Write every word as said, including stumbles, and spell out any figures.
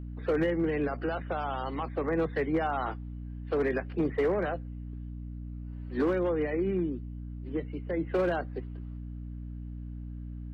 solemne en la plaza más o menos sería sobre las quince horas. Luego de ahí, dieciséis horas